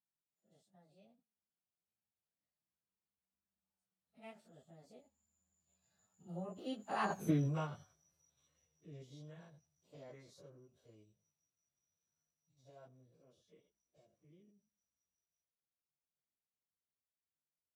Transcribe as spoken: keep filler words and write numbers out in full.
Krishna ji, next प्रश्न છે મોટી તાપીમાં યોજના ક્યારે શરૂ થઈ? જવાબ મિત્રો છે એપ્રિલ